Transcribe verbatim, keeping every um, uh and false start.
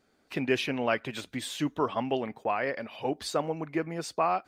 condition, like to just be super humble and quiet and hope someone would give me a spot.